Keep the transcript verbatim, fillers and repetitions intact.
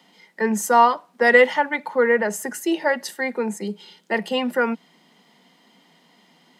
and saw that it had recorded a sixty hertz frequency that came from